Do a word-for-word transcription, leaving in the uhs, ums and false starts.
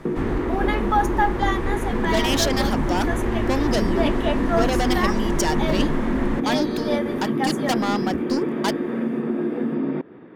ಗಣೇಶನ ಹಬ್ಬ, ಪೊಂಗಲ್ಲು, ಗೊರವನಹಳ್ಳಿ ಜಾತ್ರೆ ಅಂತೂ ಅತ್ಯುತ್ತಮ ಮತ್ತು